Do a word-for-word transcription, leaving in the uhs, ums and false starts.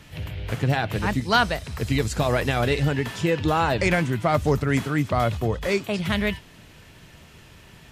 That could happen. I'd you, love it. If you give us a call right now at eight hundred kid live. eight hundred, five four three, three five four eight. eight hundred